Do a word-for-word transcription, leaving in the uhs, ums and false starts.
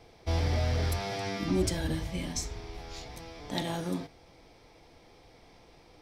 Muchas gracias, tarado.